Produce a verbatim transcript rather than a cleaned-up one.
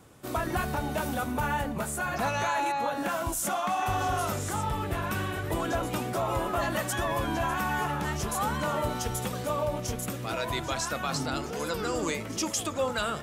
Balat hanggang laman, masarap kahit walang sauce. Ulam to go, but let's go na. Chooks to go, chooks to go, chooks to go. Para di basta-basta ang ulam na uwi, chooks to go na.